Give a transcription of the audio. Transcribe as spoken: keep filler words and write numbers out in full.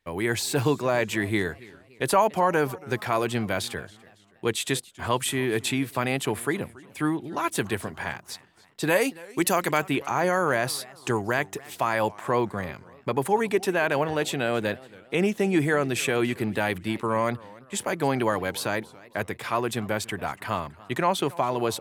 We are so glad you're here. It's all part of The College Investor, which just helps you achieve financial freedom through lots of different paths. Today, we talk about the I R S Direct File Program. But before we get to that, I want to let you know that anything you hear on the show you can dive deeper on just by going to our website at the college investor dot com. You can also follow us